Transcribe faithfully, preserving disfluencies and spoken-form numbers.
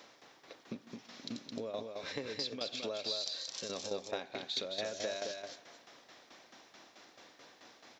well, it's much less than a whole package, so add that.